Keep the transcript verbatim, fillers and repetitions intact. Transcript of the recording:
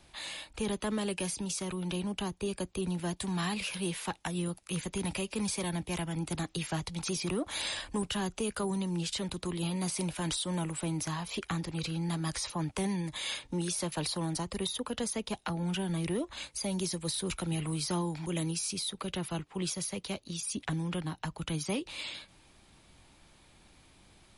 Terata malagasy misy roa indray no trateka teny Ivatomali rehefa efa tena kaiky ny seranam-piaramanidina Ivato mihitsy izy ireo no trateka ho ny ministra ny tontolo iainana sy ny fandrosoana Lovainjafy Antony Renina Max Fontaine. Misy valosoanjato ireo sokatra saika aondrana ireo saingy izy voasoroka mialoha izao mbola nisy sokatra valopolo isa saika isy anondrana akoatra izay.